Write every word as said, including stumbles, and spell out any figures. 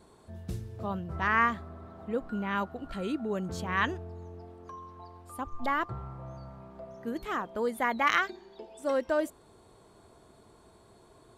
Còn ta lúc nào cũng thấy buồn chán. Sóc đáp: Cứ thả tôi ra đã, rồi tôi